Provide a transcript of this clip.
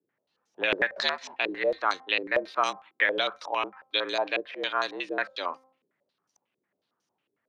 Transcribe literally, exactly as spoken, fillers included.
Le retrait agit dans les mêmes formes que l'octroi de la naturalisation.